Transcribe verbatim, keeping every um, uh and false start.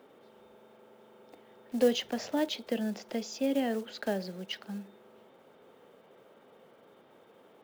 дочь посла, четырнадцатая серия, русская озвучка.